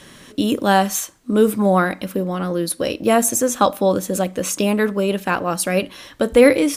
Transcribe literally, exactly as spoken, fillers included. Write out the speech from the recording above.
Eat less, move more if we want to lose weight. Yes, this is helpful. This is like the standard way to fat loss, right? But there is